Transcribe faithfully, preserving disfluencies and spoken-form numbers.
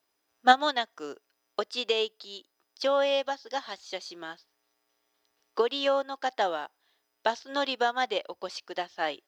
まもなく、落出行き町営バスが発車します。ご利用の方は、バス乗り場までお越しください。